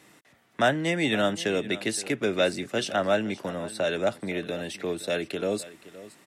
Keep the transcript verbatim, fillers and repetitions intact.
من نمیدونم چرا به کسی که به وظیفه‌ش عمل میکنه و سر وقت میره دانشگاه و سر کلاس